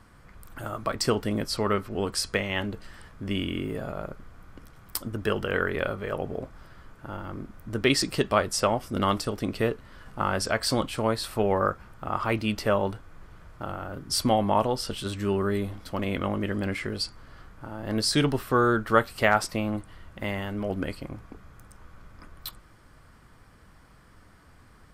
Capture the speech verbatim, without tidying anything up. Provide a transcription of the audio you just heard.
Uh, by tilting, it sort of will expand the uh, the build area available. Um, the basic kit by itself, the non-tilting kit, uh, is an excellent choice for uh, high detailed uh, small models such as jewelry, twenty-eight millimeter miniatures, uh, and is suitable for direct casting and mold making.